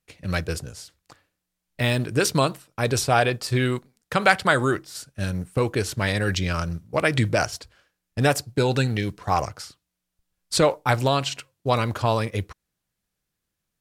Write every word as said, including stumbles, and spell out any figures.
in my business. And this month, I decided to come back to my roots and focus my energy on what I do best, and that's building new products. So I've launched what I'm calling a